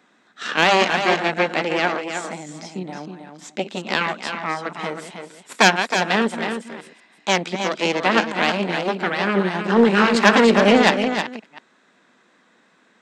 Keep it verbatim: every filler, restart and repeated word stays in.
high above everybody else, and, you know, speaking out all of his stuff to the masses. And people ate it up, right? And I look around and I'm like, oh my gosh, how can you believe it?